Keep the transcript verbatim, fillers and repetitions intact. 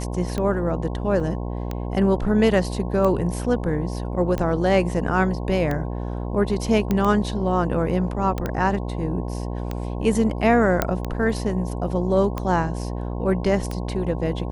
disorder of the toilet, and will permit us to go in slippers or with our legs and arms bare, or to take nonchalant or improper attitudes, is an error of persons of a low class or destitute of education.